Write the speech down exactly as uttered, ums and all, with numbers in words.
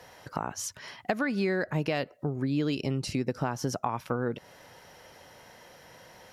class. Every year I get really into the classes offered